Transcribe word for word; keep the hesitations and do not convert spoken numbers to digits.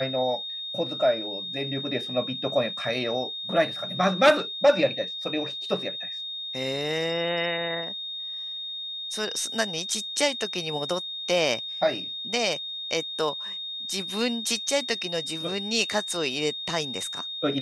の小遣いを全力でそのビットコインを変えようぐらいですかね。まず、まず、まずやりたいです。それを一つやりたいです。へえ。それ、そ何ちっちゃい時に戻って、はい。で、えっと、自分、ちっちゃい時の自分に喝を入れたいんですか？